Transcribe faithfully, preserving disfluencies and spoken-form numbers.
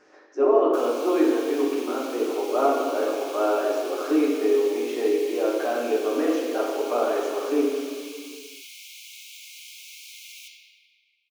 זה לא רק רצוי, זה אפילו כמעט חובה, מתי החובה האזרחית, ומי שהגיע כאן לממש את החובה האזרחית.